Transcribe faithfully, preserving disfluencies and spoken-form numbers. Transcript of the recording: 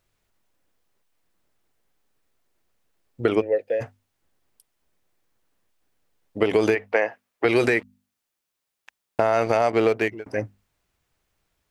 बिल्कुल बढ़ते हैं। बिल्कुल देखते हैं। बिल्कुल देख हाँ, हाँ, बिल्कुल देख लेते हैं।